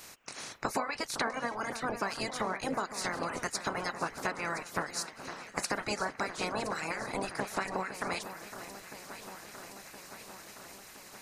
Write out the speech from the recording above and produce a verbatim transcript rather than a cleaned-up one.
Before we get started, I wanted to invite you to our inbox ceremony that's coming up on February first. It's going to be led by Jamie Meyer, and you can find more information